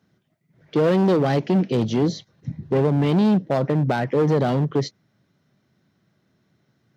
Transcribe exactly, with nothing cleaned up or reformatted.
During the Viking Ages, there were many important battles around Christiania.